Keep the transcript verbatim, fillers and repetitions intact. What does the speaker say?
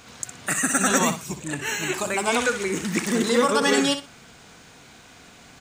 Kok nagano? Liver kami ng